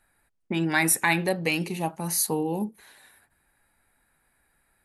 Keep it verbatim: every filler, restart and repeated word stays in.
Sim, mas ainda bem que já passou.